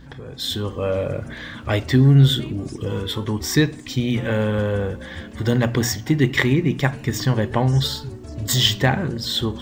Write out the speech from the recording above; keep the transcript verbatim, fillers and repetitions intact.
sur euh, iTunes ou euh, sur d'autres sites qui euh, vous donnent la possibilité de créer des cartes questions-réponses digitales sur